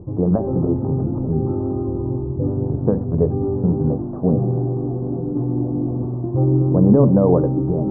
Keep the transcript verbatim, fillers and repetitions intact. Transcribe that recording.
The investigation continues. The search for this infamous twin. When you don't know where to begin,